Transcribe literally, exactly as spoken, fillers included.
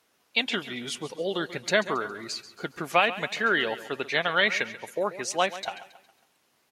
Interviews with older contemporaries could provide material for the generation before his lifetime.